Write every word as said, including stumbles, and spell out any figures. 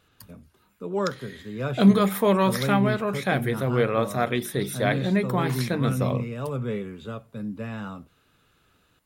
The workers, the ushers, ymgorfforodd llawer o'r llefydd a welodd ar ei ffeithiau yn ei gwaith llenyddol.